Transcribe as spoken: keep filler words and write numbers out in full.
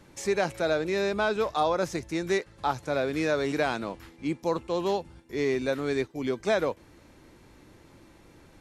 Era hasta la Avenida de Mayo, ahora se extiende hasta la Avenida Belgrano y por todo eh, la nueve de julio. Claro,